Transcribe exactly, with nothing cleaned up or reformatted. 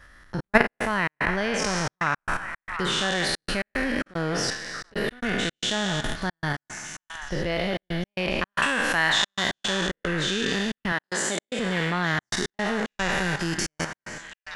A bright fire blazed on the hearth. The shutters were carefully closed, the furniture shone with plants. The bed had been made after a fashion that showed that Brigitte and the Countess had taken their minds to every trifling detail.